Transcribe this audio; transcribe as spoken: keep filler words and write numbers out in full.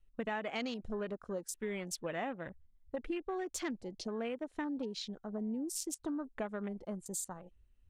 without any political experience whatever, the people attempted to lay the foundation of a new system of government and society.